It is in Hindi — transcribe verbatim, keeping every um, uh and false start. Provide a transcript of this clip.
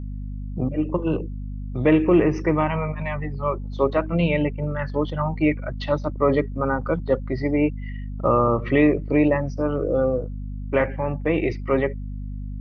बिल्कुल, बिल्कुल इसके बारे में मैंने अभी सो, सोचा तो नहीं है, लेकिन मैं सोच रहा हूँ कि एक अच्छा सा प्रोजेक्ट बनाकर जब किसी भी फ्री फ्रीलांसर प्लेटफॉर्म पे इस प्रोजेक्ट